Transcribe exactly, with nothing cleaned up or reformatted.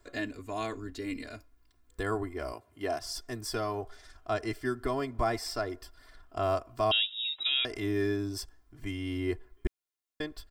and Vah Rudania. There we go. Yes. And so uh, if you're going by sight, uh, Vah is the